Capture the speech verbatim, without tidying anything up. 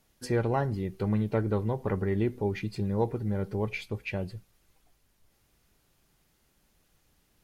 Ирландии, то мы не так давно приобрели поучительный опыт миротворчества в Чаде.